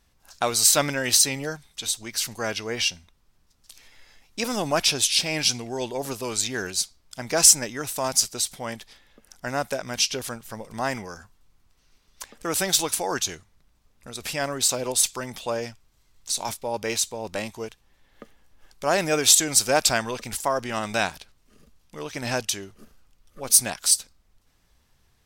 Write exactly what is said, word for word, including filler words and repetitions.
I was a seminary senior, just weeks from graduation. Even though much has changed in the world over those years, I'm guessing that your thoughts at this point are not that much different from what mine were. There were things to look forward to. There was a piano recital, spring play, softball, baseball, banquet. But I and the other students of that time were looking far beyond that. We were looking ahead to what's next.